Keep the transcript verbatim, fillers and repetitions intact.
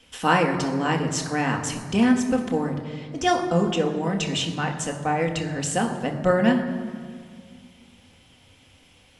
Fire delighted Scraps, who danced before it until Ojo warned her she might set fire to herself and Berna.